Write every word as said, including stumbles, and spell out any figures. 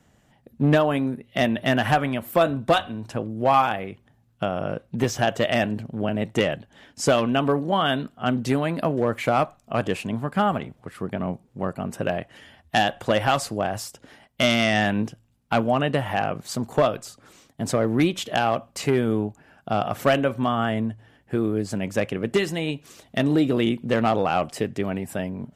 knowing and, and having a fun button to why uh, this had to end when it did. So number one, I'm doing a workshop auditioning for comedy, which we're going to work on today at Playhouse West, and I wanted to have some quotes. And so I reached out to uh, a friend of mine who is an executive at Disney, and legally they're not allowed to do anything